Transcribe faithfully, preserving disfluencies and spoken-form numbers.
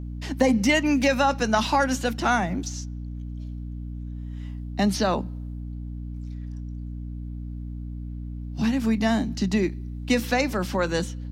They didn't give up in the hardest of times. And so, what have we done to do? Give favor for this